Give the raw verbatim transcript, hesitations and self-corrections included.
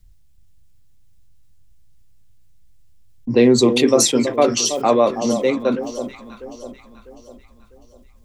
Und denke so, okay, was für ein Quatsch. Aber man denkt dann,